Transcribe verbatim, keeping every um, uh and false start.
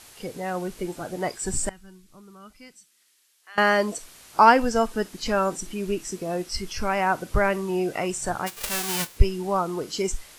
kit now with things like the Nexus seven on the market. And I was offered the chance a few weeks ago to try out the brand new Acer Iconia B one, which is